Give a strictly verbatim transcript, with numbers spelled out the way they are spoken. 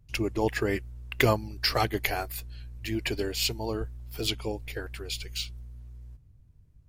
to adulterate gum tragacanth due to their similar physical characteristics.